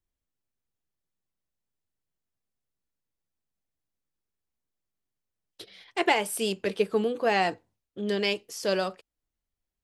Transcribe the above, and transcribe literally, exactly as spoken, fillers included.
Eh beh sì, perché comunque non è solo